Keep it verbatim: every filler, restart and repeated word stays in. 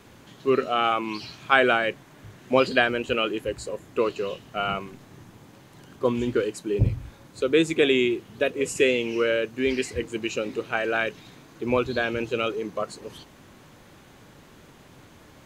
pour um, highlight multidimensional effects of torture, um, comme niñ ko explainer. So basically, that is saying we're doing this exhibition to highlight the multidimensional impacts of